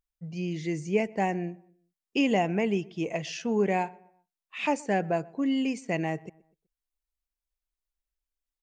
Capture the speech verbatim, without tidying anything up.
دي جزية إلى ملك أشور حسب كل سنة.